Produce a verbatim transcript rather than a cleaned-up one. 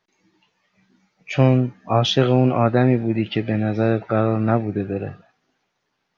چون عاشق اون آدمی بودی که به نظرت قرار نبوده بره.